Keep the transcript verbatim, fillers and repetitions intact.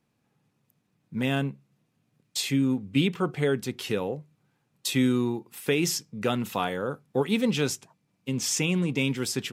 Man, to be prepared to kill, to face gunfire, or even just insanely dangerous situations